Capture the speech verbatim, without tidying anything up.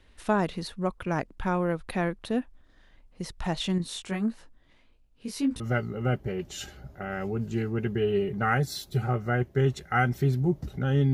defied his rock-like power of character, his passion, strength. He seemed to... Web, web page. Uh, would you would it be nice to have web page and Facebook in